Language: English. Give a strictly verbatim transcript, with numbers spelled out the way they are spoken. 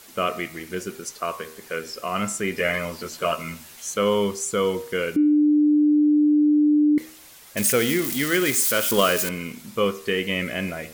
thought we'd revisit this topic because honestly, Daniel's just gotten so, so good. And so you, you really specialize in both day game and night